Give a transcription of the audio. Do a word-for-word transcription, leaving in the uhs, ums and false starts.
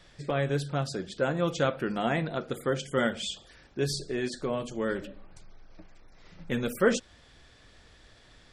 By this passage, Daniel chapter nine at the first verse. This is God's word. In the first